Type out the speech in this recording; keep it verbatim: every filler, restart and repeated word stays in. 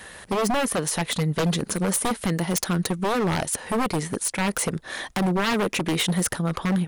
There is no satisfaction in vengeance unless the offender has time to realise who it is that strikes him and why retribution has come upon him.